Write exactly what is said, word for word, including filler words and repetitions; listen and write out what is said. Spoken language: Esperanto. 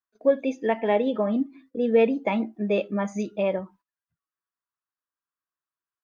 aŭskultis la klarigojn liveritajn de Maziero.